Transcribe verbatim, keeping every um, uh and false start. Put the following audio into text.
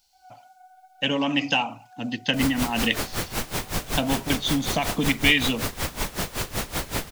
ero la metà, a detta di mia madre. Avevo perso un sacco di peso